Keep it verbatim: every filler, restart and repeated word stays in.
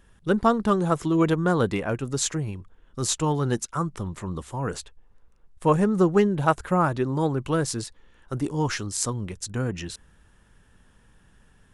Limpang Tung hath lured a melody out of the stream, and stolen its anthem from the forest. For him the wind hath cried in lonely places, and the ocean sung its dirges.